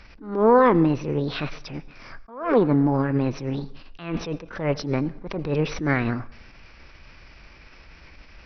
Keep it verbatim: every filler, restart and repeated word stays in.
More misery, Hester. Only the more misery, answered the clergyman with a bitter smile.